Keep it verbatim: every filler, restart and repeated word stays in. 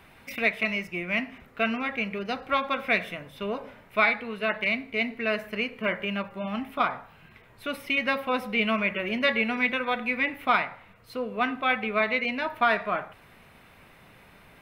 fraction is given, convert into the proper fraction. So five twos are ten, ten plus three, thirteen upon five. So see the first denominator. In the denominator what given? five. So one part divided in a five part.